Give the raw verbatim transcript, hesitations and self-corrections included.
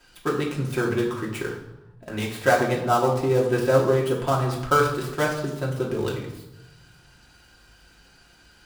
Expertly conservative creature, and the extravagant novelty of this outrage upon his purse distressed his sensibilities.